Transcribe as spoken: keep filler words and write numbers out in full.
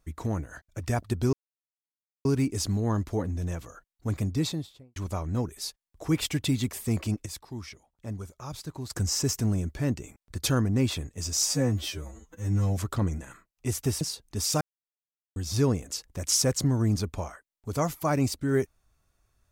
every corner, adaptability is more important than ever. When conditions change without notice, quick strategic thinking is crucial. And with obstacles consistently impending, determination is essential in overcoming them. It's this decisive resilience that sets Marines apart. With our fighting spirit,